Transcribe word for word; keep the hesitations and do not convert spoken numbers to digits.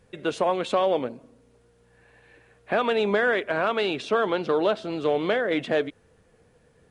the Song of Solomon. How many, mar- how many sermons or lessons on marriage have you